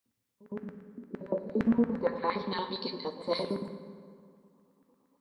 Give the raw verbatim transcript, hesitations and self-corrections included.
Der gleichnamigen Erzählung